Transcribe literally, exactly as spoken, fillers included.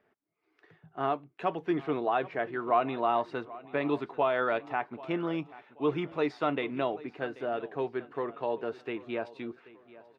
A uh, couple things from the live chat here. Rodney Lyle says, Bengals acquire uh, Takk McKinley. Will he play Sunday? No, because uh, the COVID protocol does state he has to